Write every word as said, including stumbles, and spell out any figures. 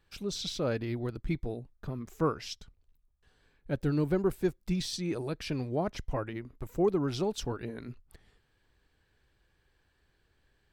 society where the people come first. At their November fifth D C election watch party, before the results were in,